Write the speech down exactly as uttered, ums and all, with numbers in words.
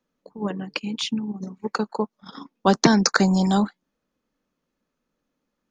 kubona kenshi n'umuntu uvuga ko watandukanye nawe